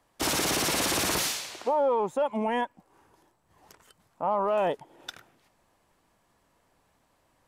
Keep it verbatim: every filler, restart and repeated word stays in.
Whoa, something went. All right.